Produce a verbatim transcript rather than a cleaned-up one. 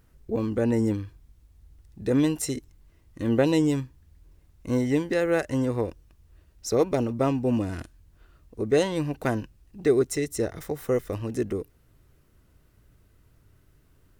wɔ mbra n'enyim. Dɛm nti, mbra n'enyim, nyɛm biara nyi hɔ. Sɛ ɔba no bambɔ mu a, obiara nyi ho kwan dɛ otiatia afofor fa ho dze do.